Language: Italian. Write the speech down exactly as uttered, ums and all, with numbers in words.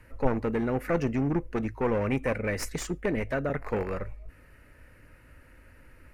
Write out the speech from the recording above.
Racconta del naufragio di un gruppo di coloni terrestri sul pianeta Darkover.